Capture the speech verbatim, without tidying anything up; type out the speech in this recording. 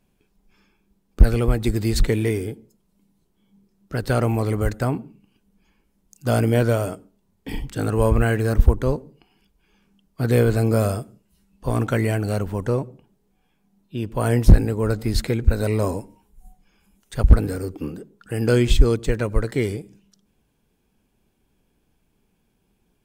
ప్రజల మధ్యకి తీసుకెళ్ళి ప్రచారం మొదలు పెడతాం. దాని మీద చంద్రబాబు నాయుడు గారి ఫోటో, అదేవిధంగా పవన్ కళ్యాణ్ గారి ఫోటో, ఈ పాయింట్స్ అన్నీ కూడా తీసుకెళ్ళి ప్రజల్లో చెప్పడం జరుగుతుంది. రెండో ఇష్యూ వచ్చేటప్పటికి